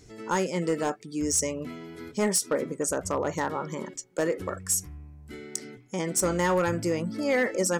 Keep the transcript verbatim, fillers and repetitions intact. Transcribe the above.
I ended up using hairspray because that's all I had on hand, but it works. And so now what I'm doing here is I'm